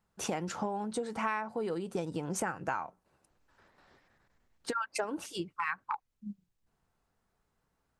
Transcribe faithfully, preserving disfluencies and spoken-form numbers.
填充，就是它会有一点影响到，就整体还好。